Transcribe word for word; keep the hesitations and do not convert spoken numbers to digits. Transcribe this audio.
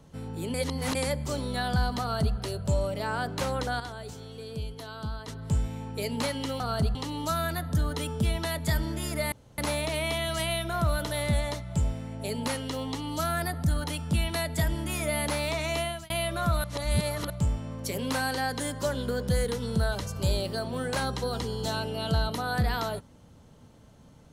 ഇന്നെന്നെ കുഞ്ഞളമാരിക്ക് പോരാത്തോളായില്ലേ ഞാൻ എന്നെന്നും മാനത്തുദിക്കണ ചന്ദ്രനെ വേണോന്ന് എന്നെന്നും മാനത്തുദിക്കണ ചന്ദ്രനെ വേണോന്ന് ചെന്നാൽ അത് കൊണ്ടുതരുന്ന സ്നേഹമുള്ള പൊന്നാങ്ങളമാരായി